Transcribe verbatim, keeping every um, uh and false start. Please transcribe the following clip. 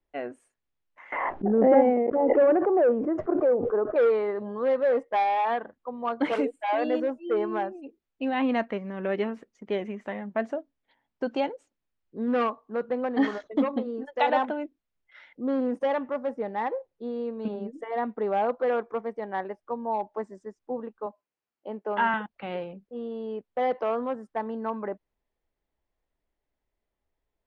Es, No eh, sabía, qué bueno que me dices porque creo que uno debe de estar como actualizado en esos temas. sí, imagínate, no lo oyes si tienes Instagram falso. ¿Tú tienes? No, no tengo ninguno. Tengo mi Nunca lo Instagram, tuve. mi Instagram profesional y mi Sí. Instagram privado, pero el profesional es como, pues ese es público. Entonces, Ah, ok. y pero de todos modos está mi nombre.